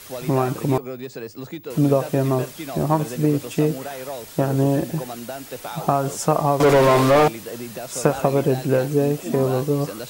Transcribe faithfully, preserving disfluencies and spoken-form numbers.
qualità. Io avevo di essere l'ho scritto yani hadise haber olanlar size haber edilecek şey olacak.